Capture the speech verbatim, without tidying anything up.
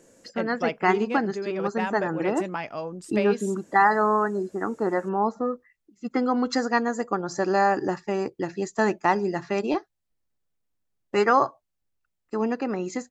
And, Personas de like, Cali leaving it and cuando doing it with estuvimos en them, San but when it's Andrés in my own y nos space, invitaron y dijeron que era hermoso. Y sí tengo muchas ganas de conocer la, la, fe- la fiesta de Cali, la feria, pero qué bueno que me dices